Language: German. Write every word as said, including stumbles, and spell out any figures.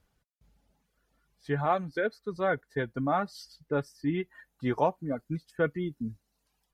Sie haben selbst gesagt, Herr Dimas, dass Sie die Robbenjagd nicht verbieten.